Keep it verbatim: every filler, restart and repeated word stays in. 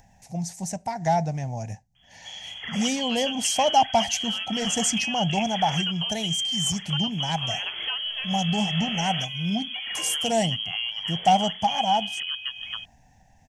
como se fosse apagado a memória. E aí eu lembro só da parte que eu comecei a sentir uma dor na barriga, um trem esquisito, do nada. Uma dor do nada, muito estranho, pô. Eu tava parado,